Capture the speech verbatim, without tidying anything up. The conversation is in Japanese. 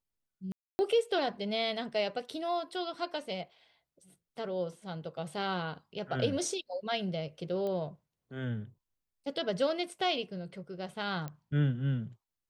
オーケストラってね、なんかやっぱ昨日ちょうど博士太郎さんとかさ、やっぱ うん、エムシー もうまいんだけど、うん、例えば情熱大陸の曲がさ、うん、うん。